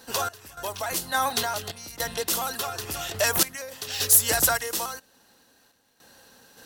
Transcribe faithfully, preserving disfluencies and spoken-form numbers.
But, but right now, now me then they call every day. See us how they ball.